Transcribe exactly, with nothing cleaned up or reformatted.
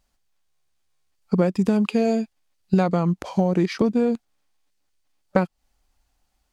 و بعد دیدم که لبم پاره شده و